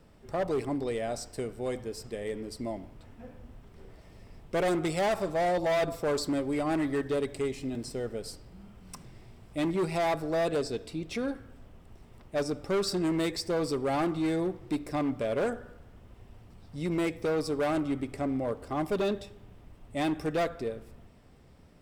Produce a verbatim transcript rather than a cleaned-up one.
probably humbly ask to avoid this day and this moment. But on behalf of all law enforcement, we honor your dedication and service. And you have led as a teacher, as a person who makes those around you become better. You make those around you become more confident and productive.